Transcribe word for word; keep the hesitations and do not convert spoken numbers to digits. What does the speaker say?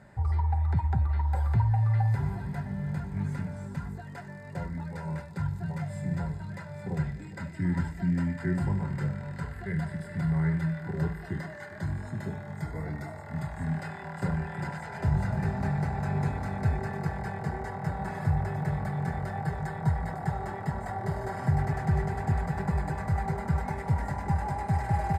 Telefonanda N sixty-nine Broadgate, supported by Whisky Junkies.